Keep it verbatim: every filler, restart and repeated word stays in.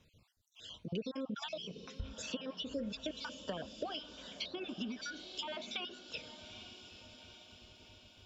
Геленбайк семьдесят девяносто. Ой, шесть девяносто шесть.